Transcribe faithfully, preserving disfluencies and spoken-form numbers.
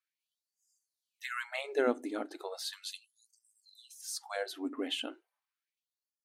The remainder of the article assumes a least squares regression.